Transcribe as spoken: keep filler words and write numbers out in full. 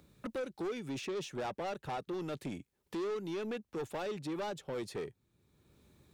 પર કોઈ વિશેષ વ્યાપાર ખાતું નથી, તેઓ નિયમિત પ્રોફાઇલ જેવા જ હોય છે.